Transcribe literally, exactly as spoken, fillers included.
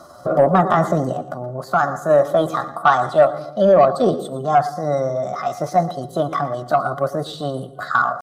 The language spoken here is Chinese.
我慢，但是也不算是非常快，就因为我最主要是还是身体健康为重，而不是去跑